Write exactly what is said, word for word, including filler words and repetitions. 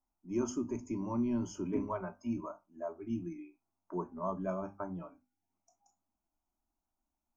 Dio su testimonio en su lengua nativa, la bribri, pues no hablaba español.